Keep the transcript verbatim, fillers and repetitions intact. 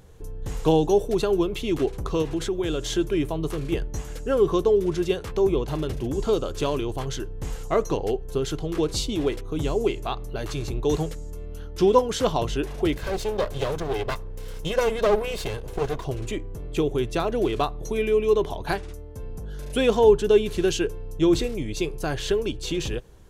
狗狗互相闻屁股可不是为了吃对方的粪便，任何动物之间都有它们独特的交流方式，而狗则是通过气味和摇尾巴来进行沟通。主动示好时会开心地摇着尾巴，一旦遇到危险或者恐惧，就会夹着尾巴灰溜溜地跑开。最后值得一提的是，有些女性在生理期时